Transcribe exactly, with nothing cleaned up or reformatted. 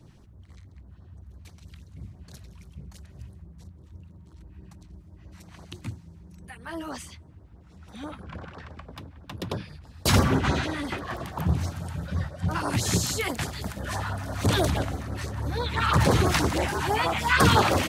Dann mal los. Oh, shit!